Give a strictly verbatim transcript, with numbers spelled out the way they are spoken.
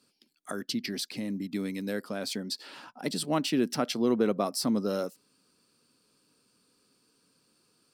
our teachers can be doing in their classrooms. I just want you to touch a little bit about some of the